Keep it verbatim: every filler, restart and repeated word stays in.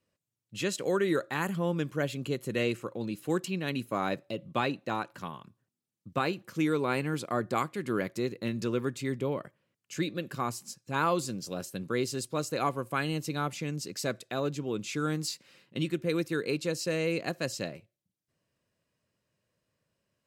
Just order your at-home impression kit today for only fourteen ninety-five dollars at Byte dot com. Byte clear liners are doctor-directed and delivered to your door. Treatment costs thousands less than braces, plus they offer financing options, accept eligible insurance, and you could pay with your H S A, F S A.